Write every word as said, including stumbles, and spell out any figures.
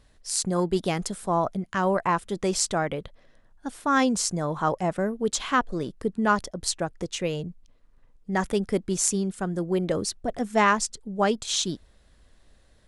Snow began to fall an hour after they started. A fine snow, however, which happily could not obstruct the train. Nothing could be seen from the windows but a vast white sheet.